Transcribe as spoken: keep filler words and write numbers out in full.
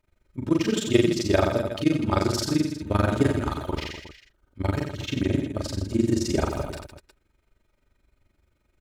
بہٕ چھُس ییٚتہِ زیادٕ کہِ مزٕ سۭتۍ واریاہ ناخۄش، مگر یہِ چھِ میٲنۍ پسندیدٕ ضیافت۔